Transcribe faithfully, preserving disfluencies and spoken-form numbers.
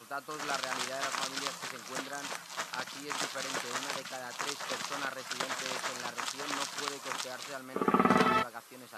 Los datos, la realidad de las familias que se encuentran aquí es diferente. Una de cada tres personas residentes en la región no puede costearse al menos las vacaciones.